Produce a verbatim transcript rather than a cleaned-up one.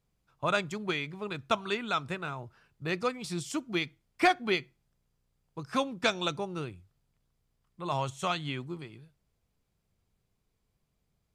Họ đang chuẩn bị cái vấn đề tâm lý làm thế nào để có những sự xuất biệt, khác biệt mà không cần là con người. Đó là họ xoa dịu quý vị đó.